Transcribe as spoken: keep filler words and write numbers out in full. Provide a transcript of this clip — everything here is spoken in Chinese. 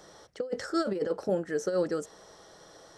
就会特别的控制，所以我就